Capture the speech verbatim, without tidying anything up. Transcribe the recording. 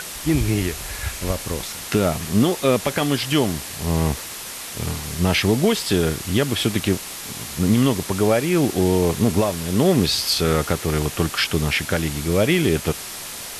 иные вопросы. Да, ну, пока мы ждем нашего гостя, я бы все-таки немного поговорил о, ну, главная новость, о которой вот только что наши коллеги говорили, это